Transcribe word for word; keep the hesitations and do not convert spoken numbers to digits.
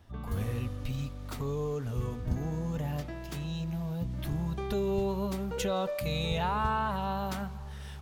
Quel piccolo burattino è tutto ciò che ha.